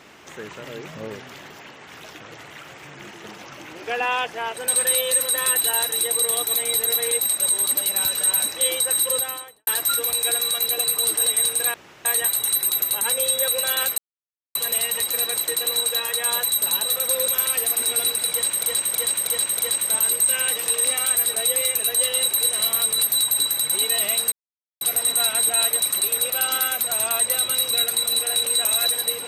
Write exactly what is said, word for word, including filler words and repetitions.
मंगलम मंगलम कौशलेन्द्राय महनीय गुणात्मने चक्रवर्ती तनूजाय सार्वभौमाय मंगलम शांताय कल्याण निधये निधयेर्थिनां श्रीवेंकटनिवासाय श्रीनिवासाय मंगलम मंगलम